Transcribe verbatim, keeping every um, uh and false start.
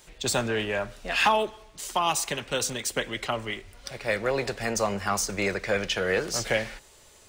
Just under a year. Yeah. How fast can a person expect recovery? Okay, it really depends on how severe the curvature is. Okay.